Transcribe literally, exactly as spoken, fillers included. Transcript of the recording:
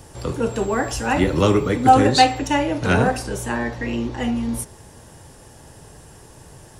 Okay. With the works, right? Yeah, loaded baked potatoes. Loaded baked potato, the uh-huh. works, the sour cream, onions.